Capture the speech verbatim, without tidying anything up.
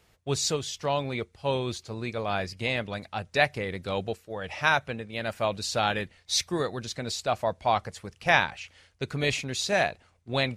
was so strongly opposed to legalize gambling a decade ago before it happened, and the N F L decided, screw it, we're just going to stuff our pockets with cash. The commissioner said, when